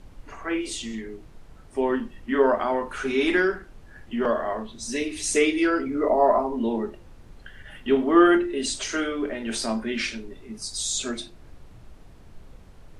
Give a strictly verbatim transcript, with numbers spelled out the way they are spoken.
praise you, for you are our Creator, you are our Savior, you are our Lord. Your word is true and your salvation is certain.